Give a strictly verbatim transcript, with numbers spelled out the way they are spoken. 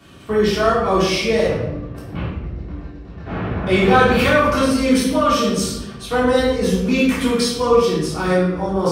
Pretty sharp. Oh shit. And you gotta be careful because of the explosions. Spider-Man is weak to explosions. I am almost